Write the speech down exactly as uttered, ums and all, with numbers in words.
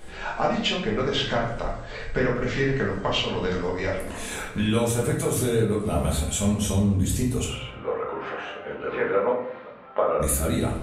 Ha dicho que no descarta, pero prefiere que los pasos lo dé el gobierno. Los efectos de los... nada más, son, son distintos. Los recursos, el del gobierno paralizaría